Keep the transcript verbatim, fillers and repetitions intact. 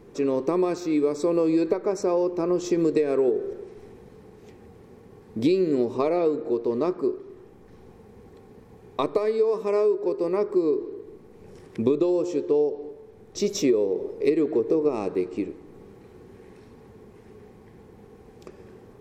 うちの魂はその豊かさを楽しむであろう。銀を払うことなく、値を払うことなく、ブドウ酒と乳を得ることができる。